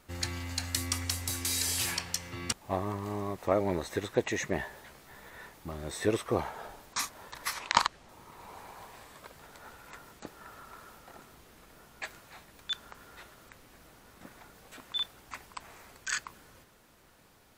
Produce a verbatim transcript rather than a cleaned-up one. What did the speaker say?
А, това е манастирска чешме. Манастирско.